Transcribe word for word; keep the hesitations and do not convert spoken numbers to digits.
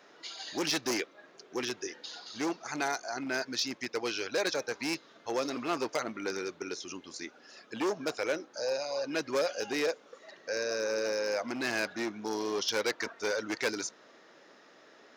والجديه والجديه. اليوم احنا عندنا ماشيين في توجه لا رجعه فيه، هو ان ننظر فعلا بالسجون التونسيه. اليوم مثلا آه الندوه هذه آه عملناها بمشاركه الوكاله